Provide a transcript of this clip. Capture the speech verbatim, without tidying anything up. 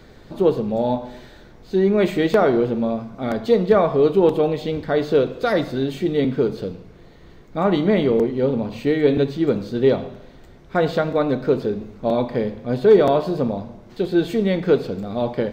做什么？是因为学校有什么啊建教合作中心开设在职训练课程，然后里面有有什么学员的基本资料和相关的课程。OK 啊，所以哦是什么？就是训练课程啊。OK。